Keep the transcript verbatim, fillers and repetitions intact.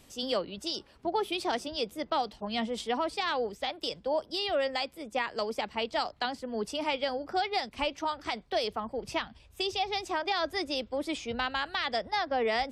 心有余悸。不过徐巧芯也自曝，同样是十号下午三点多，也有人来自家楼下拍照，当时母亲还忍无可忍，开窗和对方互呛。C 先生强调自己不是徐妈妈骂的那个人，